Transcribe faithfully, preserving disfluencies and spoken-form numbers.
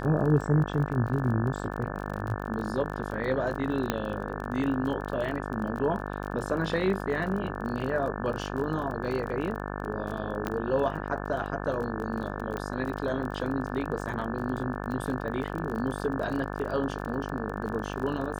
اه اول سنه تشامبيونز ليج من نص الفرقه يعني. بالظبط، فهي بقى دي دي النقطه يعني في الموضوع. بس انا شايف يعني ان هي برشلونه جايه جايه واللي هو حتى حتى لو لو السنه دي طلعنا بالتشامبيونز ليج، بس احنا عاملين موسم موسم تاريخي وموسم بقالنا كتير قوي ما شفناهوش من برشلونه. بس